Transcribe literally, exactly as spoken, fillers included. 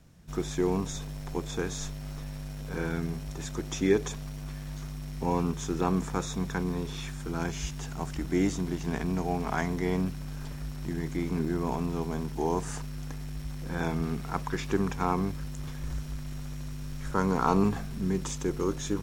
Diskussionsprozess äh, diskutiert. Und zusammenfassend kann ich vielleicht auf die wesentlichen Änderungen eingehen, die wir gegenüber unserem Entwurf ähm, abgestimmt haben. Ich fange an mit der Berücksichtigung